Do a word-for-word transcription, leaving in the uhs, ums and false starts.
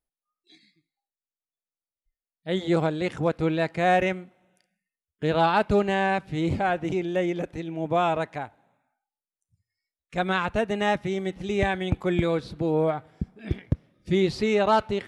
أيها الإخوة الأكارم، قراءتنا في هذه الليلة المباركة كما اعتدنا في مثلها من كل أسبوع في سيرة